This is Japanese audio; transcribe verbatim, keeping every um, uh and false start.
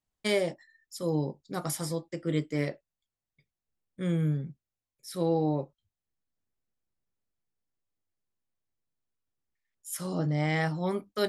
で、そう、なんか誘ってくれて、うん、そう、そうね、本当